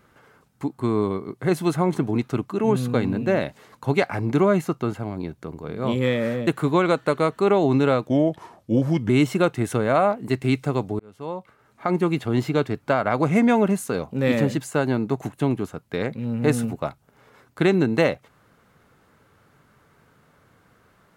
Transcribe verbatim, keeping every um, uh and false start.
부, 그 해수부 상황실 모니터로 끌어올 음. 수가 있는데 거기에 안 들어와 있었던 상황이었던 거예요. 예. 근데 그걸 갖다가 끌어오느라고 오후 네 시가 돼서야 이제 데이터가 모여서 항저기 전시가 됐다라고 해명을 했어요. 네. 이천십사 년도 국정조사 때 음. 해수부가. 그랬는데